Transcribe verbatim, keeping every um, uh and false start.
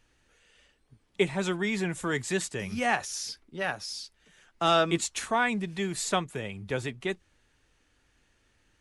It has a reason for existing. Yes, yes. Um, it's trying to do something. Does it get